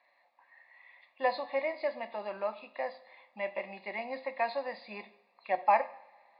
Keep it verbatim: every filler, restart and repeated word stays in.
Las sugerencias metodológicas me permitiré en este caso decir que aparte